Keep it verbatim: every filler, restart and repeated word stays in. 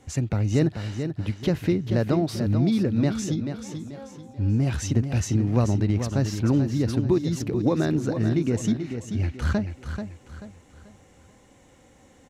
Scène parisienne, parisienne du Café de la Danse. La danse Mille merci. Merci, merci, merci d'être passé nous voir dans Daily Express. Longue vie à ce beau disque Woman's Legacy. Et à très, très, très